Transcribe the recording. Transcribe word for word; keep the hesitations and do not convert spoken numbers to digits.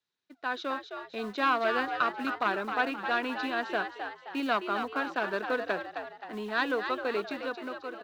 ताशो हेंच्या आवाजान आपली पारंपारीक गाणी जी आसा ती लोकां मुखार सादर करतात आनी ह्या लोककलेची जपणूक करतात.